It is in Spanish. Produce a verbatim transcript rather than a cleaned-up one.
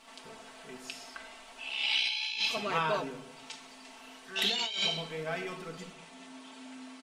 Es como el pop. Claro, como que hay otro tipo.